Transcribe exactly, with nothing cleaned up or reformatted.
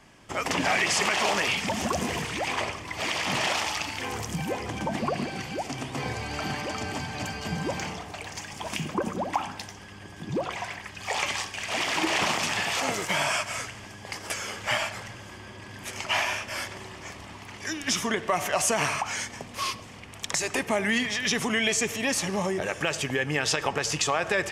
Allez, c'est ma tournée. Je voulais pas faire ça. C'était pas lui, j'ai voulu le laisser filer seulement. À la place, tu lui as mis un sac en plastique sur la tête.